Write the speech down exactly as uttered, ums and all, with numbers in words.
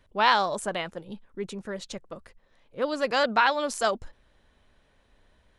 "Well," said Anthony, reaching for his checkbook, "it was a good bilin' of soap."